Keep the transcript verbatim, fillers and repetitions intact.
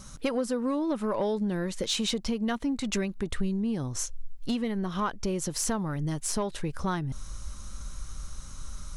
It was a rule of her old nurse that she should take nothing to drink between meals, even in the hot days of summer in that sultry climate.